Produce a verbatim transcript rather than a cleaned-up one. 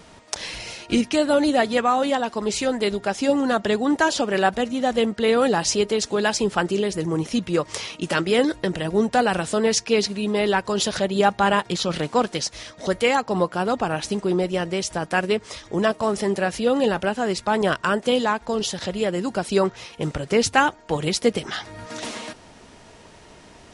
Izquierda Unida lleva hoy a la Comisión de Educación una pregunta sobre la pérdida de empleo en las siete escuelas infantiles del municipio y también en pregunta las razones que esgrime la Consejería para esos recortes. Juete ha convocado para las cinco y media de esta tarde una concentración en la Plaza de España ante la Consejería de Educación en protesta por este tema.